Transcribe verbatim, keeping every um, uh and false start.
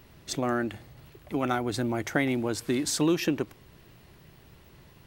Learned when I was in my training was the solution to